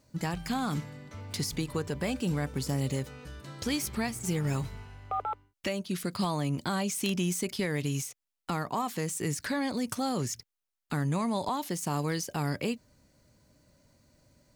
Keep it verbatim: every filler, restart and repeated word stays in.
dot com. To speak with a banking representative, please press zero. Thank you for calling I C D Securities. Our office is currently closed. Our normal office hours are eight